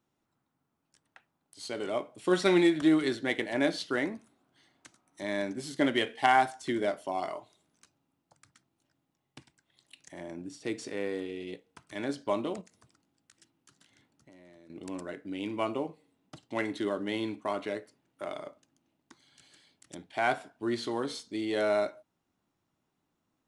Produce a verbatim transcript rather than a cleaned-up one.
to set it up. The first thing we need to do is make an N S string, and this is going to be a path to that file. And this takes a N S bundle, and we want to write main bundle. It's pointing to our main project, uh, and path resource. The uh,